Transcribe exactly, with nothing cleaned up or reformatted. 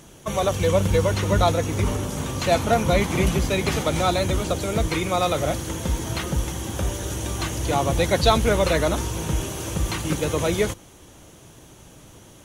वाला flavour flavour sugar डाल रखी थी, सैफरन वाइट ग्रीन जिस तरीके से बनने वाला है। देखो सबसे पहले ग्रीन वाला लग रहा है, क्या बात है, कच्चा आम फ्लेवर रहेगा ना। ठीक है तो भाई ये